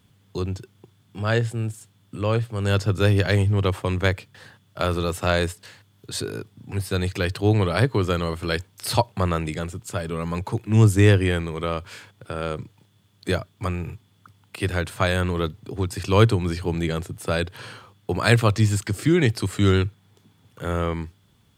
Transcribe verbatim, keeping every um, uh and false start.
Und meistens läuft man ja tatsächlich eigentlich nur davon weg. Also das heißt, es äh, muss ja nicht gleich Drogen oder Alkohol sein, aber vielleicht zockt man dann die ganze Zeit oder man guckt nur Serien oder äh, ja, man geht halt feiern oder holt sich Leute um sich rum die ganze Zeit, um einfach dieses Gefühl nicht zu fühlen, ähm,